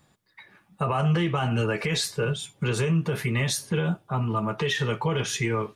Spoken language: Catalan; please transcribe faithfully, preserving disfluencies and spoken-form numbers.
A banda i banda d'aquestes presenta finestra amb la mateixa decoració